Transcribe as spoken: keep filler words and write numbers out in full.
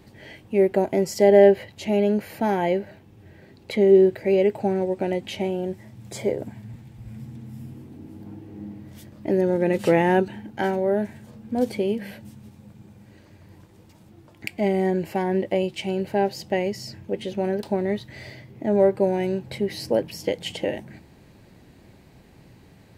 you're going, instead of chaining five to create a corner, we're going to chain two. And then we're going to grab our motif and find a chain five space, which is one of the corners, and we're going to slip stitch to it.